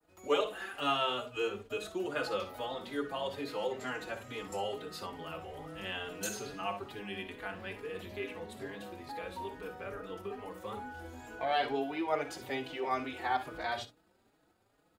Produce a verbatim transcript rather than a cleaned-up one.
Well, uh, the, the school has a volunteer policy, so all the parents have to be involved at some level, and this is an opportunity to kind of make the educational experience for these guys a little bit better, a little bit more fun. All right, well, we wanted to thank you on behalf of Ashland